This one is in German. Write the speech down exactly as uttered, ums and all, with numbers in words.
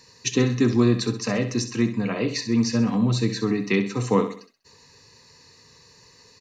Angestellte wurde zur Zeit des Dritten Reichs wegen seiner Homosexualität verfolgt.